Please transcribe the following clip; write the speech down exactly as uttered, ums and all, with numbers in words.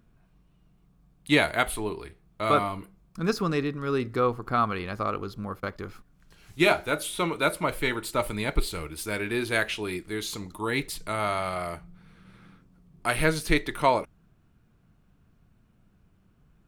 Yeah, absolutely. But um, in this one, they didn't really go for comedy, and I thought it was more effective. Yeah, that's some. That's my favorite stuff in the episode, is that it is actually, there's some great, uh, I hesitate to call it